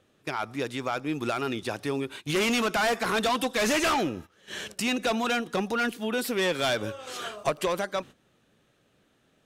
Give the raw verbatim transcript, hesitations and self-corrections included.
क्या आप भी अजीब आदमी बुलाना नहीं चाहते होंगे। यही नहीं बताया कहाँ जाऊं तो कैसे जाऊं। तीन कंपोनेंट कंपोनेंट्स पूरे से वे गायब है। और चौथा कम